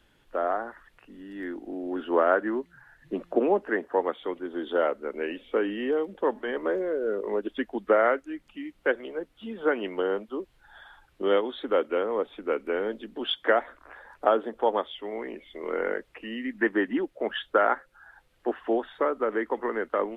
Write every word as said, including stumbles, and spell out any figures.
que o usuário encontre a informação desejada, né? Isso aí é um problema, é uma dificuldade que termina desanimando, não é, o cidadão, a cidadã, de buscar as informações, não é, que deveriam constar por força da Lei Complementar cento